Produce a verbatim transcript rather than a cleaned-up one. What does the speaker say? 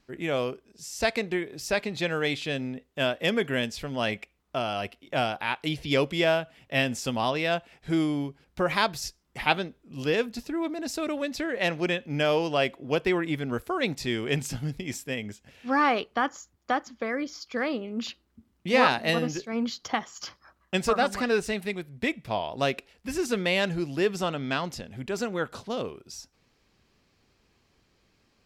you know, second second generation uh, immigrants from like uh, like uh, Ethiopia and Somalia who perhaps haven't lived through a Minnesota winter and wouldn't know like what they were even referring to in some of these things. Right. That's that's very strange. Yeah, what, and what a strange test. And so that's kind of the same thing with Big Paw. Like, this is a man who lives on a mountain, who doesn't wear clothes.